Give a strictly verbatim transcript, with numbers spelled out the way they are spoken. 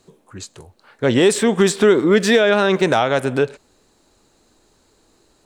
그리스도. 그러니까 예수 그리스도를 의지하여 하나님께 나아가던